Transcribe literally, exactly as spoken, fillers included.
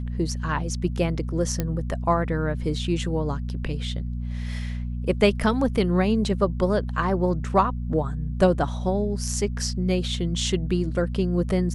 whose eyes began to glisten with the ardor of his usual occupation. "If they come within range of a bullet, I will drop one, though the whole Six Nations should be lurking within